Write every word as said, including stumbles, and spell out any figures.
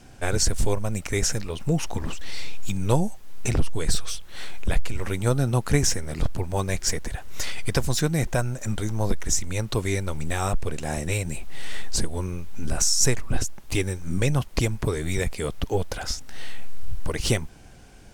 se forman y crecen los músculos y no en los huesos, las que los riñones no crecen en los pulmones, etcétera. Estas funciones están en ritmo de crecimiento bien dominadas por el A D N. Según las células, tienen menos tiempo de vida que ot- otras. Por ejemplo,